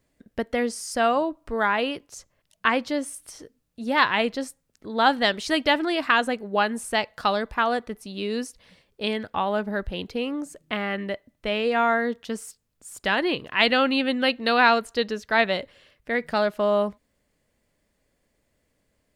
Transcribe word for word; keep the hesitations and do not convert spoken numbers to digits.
but they're so bright. I just, yeah, I just love them. She like definitely has like one set color palette that's used in all of her paintings, and they are just stunning. I don't even like know how else to describe it. Very colorful.